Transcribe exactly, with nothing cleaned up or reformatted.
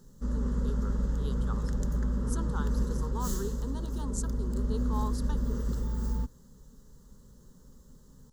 in paper, he and Johnson. Sometimes it is a lottery, and then again something that they call speculative.